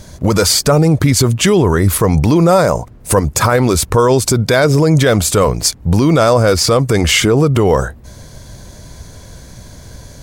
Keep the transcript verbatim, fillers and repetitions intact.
with a stunning piece of jewelry from Blue Nile. From timeless pearls to dazzling gemstones, Blue Nile has something she'll adore.